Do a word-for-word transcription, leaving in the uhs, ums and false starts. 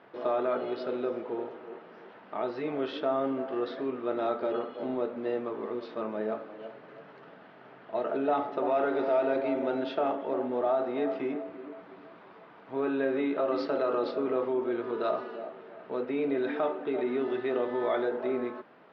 सल्लल्लाहु अलैहि वसल्लम को अज़ीम शान रसूल बनाकर उम्मत में मबऊस फरमाया। और अल्लाह तबारक व तआला की मंशा और मुराद ये थी, हुवल्लज़ी अरसल रसूलहु बिल हुदा व दीनिल हक़्क़ि लियुज़हिरहु अला दीन